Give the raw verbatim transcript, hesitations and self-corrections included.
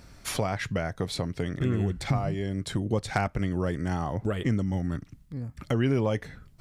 flashback of something, and mm. it would tie into what's happening right now, right. in the moment. Yeah. I really like